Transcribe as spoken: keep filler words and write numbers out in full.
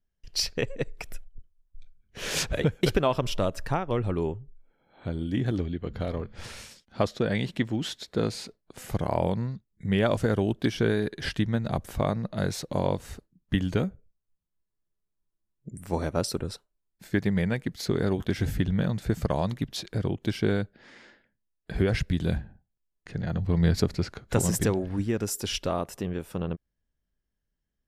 Gecheckt. Ich bin auch am Start. Carol, hallo. Hallihallo, lieber Carol. Hast du eigentlich gewusst, dass Frauen mehr auf erotische Stimmen abfahren als auf Bilder? Woher weißt du das? Für die Männer gibt es so erotische Filme und für Frauen gibt es erotische Hörspiele. Keine Ahnung, warum ich jetzt auf das gekommen bin. Das ist der weirdeste Start, den wir von einem